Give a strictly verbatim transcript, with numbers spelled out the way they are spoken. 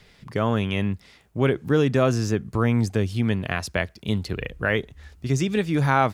going. And what it really does is it brings the human aspect into it, right? Because even if you have